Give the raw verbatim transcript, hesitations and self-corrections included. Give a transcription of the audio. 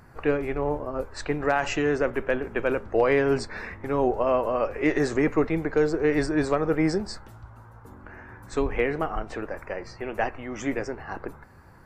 Uh, you know, uh, skin rashes. I've developed developed boils. You know, uh, uh, is whey protein because is is one of the reasons? So here's my answer to that, guys. You know, that usually doesn't happen.